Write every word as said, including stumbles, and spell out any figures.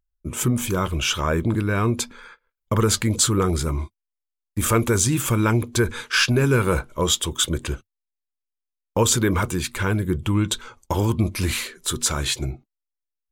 in fünf Jahren schreiben gelernt, aber das ging zu langsam. Die Fantasie verlangte schnellere Ausdrucksmittel. Außerdem hatte ich keine Geduld, ordentlich zu zeichnen.